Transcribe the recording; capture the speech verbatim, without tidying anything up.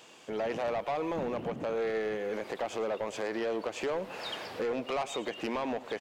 En la isla de La Palma, una apuesta de, en este caso de la Consejería de Educación, eh, un plazo que estimamos que